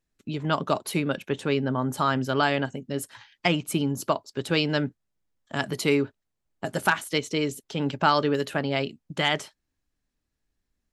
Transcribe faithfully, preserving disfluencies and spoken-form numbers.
you've not got too much between them on times alone. I think there's eighteen spots between them. Uh, the two at the fastest is King Capaldi with a twenty-eight dead.